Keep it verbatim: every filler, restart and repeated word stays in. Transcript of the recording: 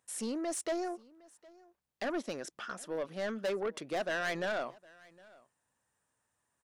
See, Miss Dale? Everything is possible of him. They were together, I know.